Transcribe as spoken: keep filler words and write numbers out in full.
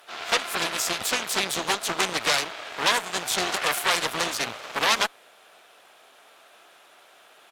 Hopefully we see two teams who want to win the game rather than two that are afraid of losing. But I'm